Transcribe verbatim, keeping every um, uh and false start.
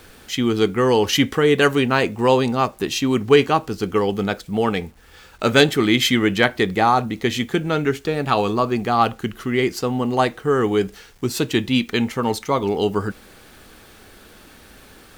She was a girl. She prayed every night growing up that she would wake up as a girl the next morning. Eventually, she rejected God because she couldn't understand how a loving God could create someone like her with, with such a deep internal struggle over her.